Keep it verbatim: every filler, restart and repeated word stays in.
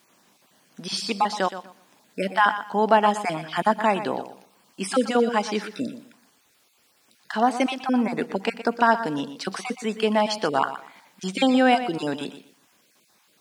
実施場所、矢田高原線花街道、磯城橋付近。川蝉トンネルポケットパークに直接行けない人は、事前予約により